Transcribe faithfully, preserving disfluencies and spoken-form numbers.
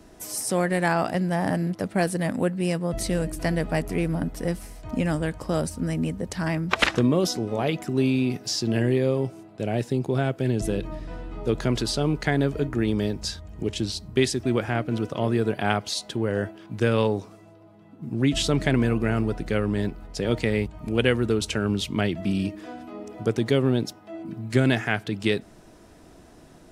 sort it out, and then the president would be able to extend it by three months if, you know, they're close and they need the time. The most likely scenario that I think will happen is that they'll come to some kind of agreement, which is basically what happens with all the other apps, to where they'll reach some kind of middle ground with the government, say, okay, whatever those terms might be, but the government's gonna have to get